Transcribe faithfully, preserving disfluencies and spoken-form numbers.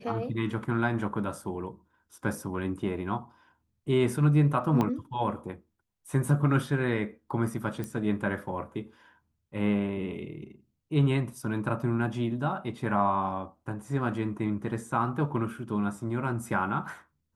anche Ok. nei giochi online gioco da solo, spesso e volentieri, no? E sono diventato molto Mhm. forte, senza conoscere come si facesse a diventare forti. E, e niente, sono entrato in una gilda e c'era tantissima gente interessante. Ho conosciuto una signora anziana